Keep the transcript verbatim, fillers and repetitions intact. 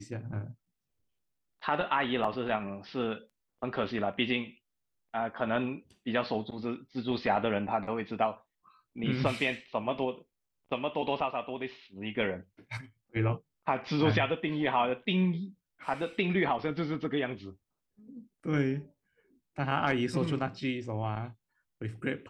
下，嗯，他的阿姨老实讲是很可惜了，毕竟啊、呃，可能比较熟知蜘蛛侠的人他都会知道，你身边怎么多、嗯、怎么多多少少都得死一个人，对咯，他蜘蛛侠的定义好，定他的定律好像就是这个样子。对，但他阿姨说出那句什么、啊嗯、，with great